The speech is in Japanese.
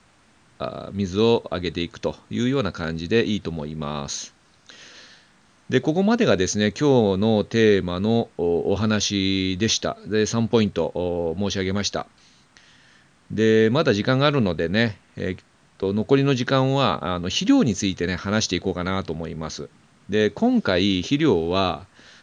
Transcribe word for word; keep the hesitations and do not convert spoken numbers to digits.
水をあげていくというような感じでいいと思います。で、ここまでがですね、今日のテーマのお話でした。で、さんポイント申し上げました。で、まだ時間があるのでね、えっと、残りの時間はあの肥料についてね、話していこうかなと思います。で、今回肥料は